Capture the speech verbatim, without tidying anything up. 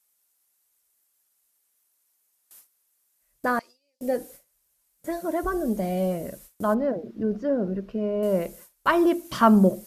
나 근데 생각을 해봤는데 나는 요즘 이렇게 빨리 밥 먹고